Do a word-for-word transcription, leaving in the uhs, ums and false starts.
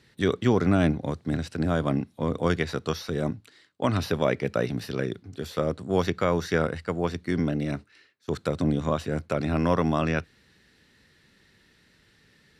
Ju, juuri näin, olet mielestäni aivan oikeassa tuossa ja onhan se vaikeaa ihmisille, jos sä oot vuosikausia, ehkä vuosikymmeniä suhtautunut johon asiaan, että tämä on ihan normaalia.